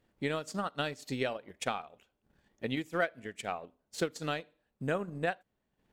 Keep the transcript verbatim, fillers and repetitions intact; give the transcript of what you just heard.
You know, it's not nice to yell at your child, and you threatened your child. So tonight, no net.